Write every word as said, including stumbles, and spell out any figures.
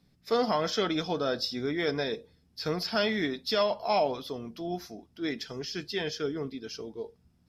分行设立后的几个月内，曾参与骄傲总督府对城市建设用地的收购。